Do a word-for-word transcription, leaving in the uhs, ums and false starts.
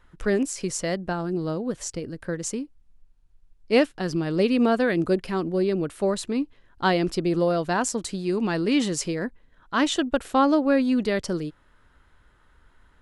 Prince, he said, bowing low with stately courtesy. If, as my lady mother and good Count William would force me, I am to be loyal vassal to you, my lieges here, I should but follow where you dare to lead.